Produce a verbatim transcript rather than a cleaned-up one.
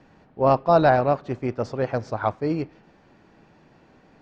وقال عراقجي في تصريح صحفي: